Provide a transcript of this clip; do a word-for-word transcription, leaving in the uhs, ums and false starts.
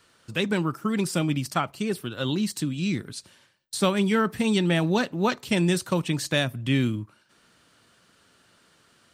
They've been recruiting some of these top kids for at least two years. So in your opinion, man, what what can this coaching staff do